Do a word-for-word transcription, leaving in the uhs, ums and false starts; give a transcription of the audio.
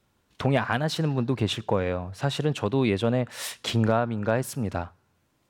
동의 안 하시는 분도 계실 거예요. 사실은 저도 예전에 긴가민가 했습니다.